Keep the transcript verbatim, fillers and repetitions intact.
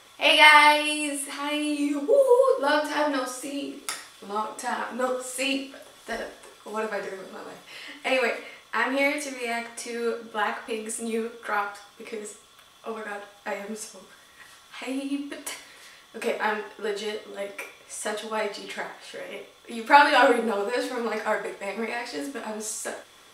Hey guys, hi, woo, long time no see, long time no see, what am I doing with my life? Anyway, I'm here to react to Blackpink's new Dropped because, oh my god, I am so hyped. Okay, I'm legit like such Y G trash, right? You probably already know this from like our Big Bang reactions, but I'm so,